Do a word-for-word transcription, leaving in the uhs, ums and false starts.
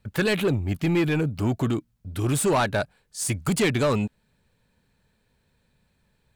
అథ్లెట్ల మితిమీరిన దూకుడు, దురుసు ఆట సిగ్గుచేటుగా ఉంది.